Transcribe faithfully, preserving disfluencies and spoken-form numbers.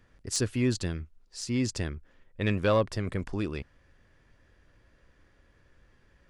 It suffused him, seized him, and enveloped him completely.